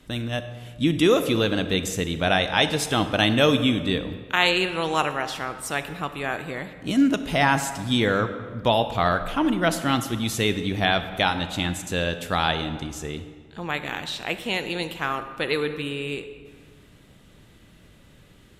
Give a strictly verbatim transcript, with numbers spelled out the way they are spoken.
thing that you do if you live in a big city, but I, I just don't, but I know you do. I eat at a lot of restaurants, so I can help you out here. In the past year, ballpark, how many restaurants would you say that you have gotten a chance to try in D C? Oh my gosh, I can't even count, but it would be